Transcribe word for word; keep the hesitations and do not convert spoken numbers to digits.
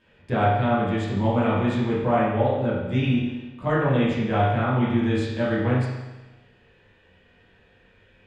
dot com in just a moment. I'll visit with Brian Walton of the Cardinal Nation dot com. We do this every Wednesday.